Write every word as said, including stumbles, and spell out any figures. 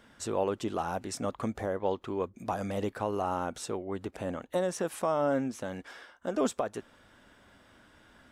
zoology lab is not comparable to a biomedical lab, so we depend on N S F funds and, and those budgets.